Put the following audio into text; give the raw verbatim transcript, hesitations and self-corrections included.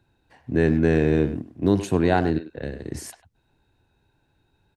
ن- ن- ننشر يعني ال- الس-